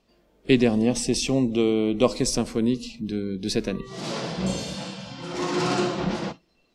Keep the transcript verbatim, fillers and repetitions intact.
et dernière session de, d'orchestre symphonique de, de cette année.